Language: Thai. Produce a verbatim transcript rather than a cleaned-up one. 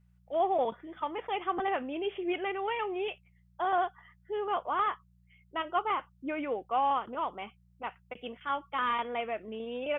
โอ้โฮคือเขาไม่เคยทำอะไรแบบนี้ในชีวิตเลยนะเว้ยเอางี้เออคือแบบว่านางก็แบบอยู่ๆก็นึกออกไหมแบบไปกินข้าวกันอะไรแบบนี้